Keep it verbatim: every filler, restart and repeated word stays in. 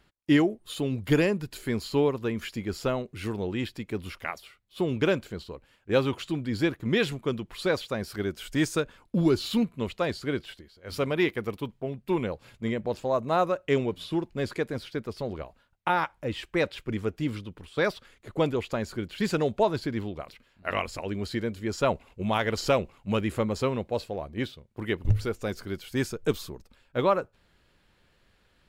Eu sou um grande defensor da investigação jornalística dos casos. Sou um grande defensor. Aliás, eu costumo dizer que mesmo quando o processo está em segredo de justiça, o assunto não está em segredo de justiça. Essa Maria que entra tudo para um túnel, ninguém pode falar de nada, é um absurdo, nem sequer tem sustentação legal. Há aspectos privativos do processo que, quando ele está em segredo de justiça, não podem ser divulgados. Agora, se há ali um acidente de viação, uma agressão, uma difamação, eu não posso falar nisso. Porquê? Porque o processo está em segredo de justiça, absurdo. Agora,